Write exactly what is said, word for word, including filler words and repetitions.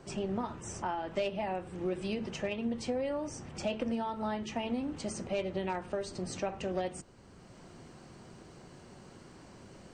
eighteen months. Uh, they have reviewed the training materials, taken the online training, participated in our first instructor-led